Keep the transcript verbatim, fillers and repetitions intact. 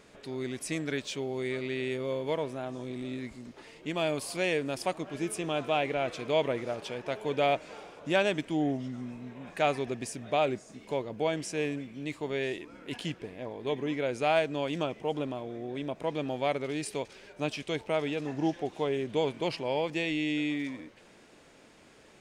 ili Cindriću ili Vorozdanu ili imaju sve, na svakoj poziciji imaju dva igrača, dobra igrača. I tako da ja ne bi tu kazao da bi se bali koga. Bojim se njihove ekipe. Evo, dobro igraju zajedno, imaju problema u, ima problema u Vardaru isto. Znači to ih pravi jednu grupu koja je do, došla ovdje i